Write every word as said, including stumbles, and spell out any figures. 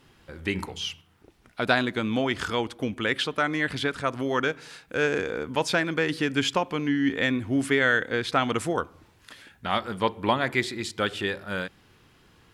uh, winkels. Uiteindelijk een mooi groot complex dat daar neergezet gaat worden. Uh, wat zijn een beetje de stappen nu en hoe ver uh, staan we ervoor? Nou, wat belangrijk is, is dat je... Uh